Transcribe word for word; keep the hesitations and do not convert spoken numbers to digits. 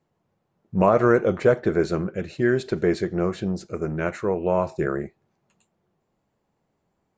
Moderate objectivism adheres to basic notions of the natural law theory.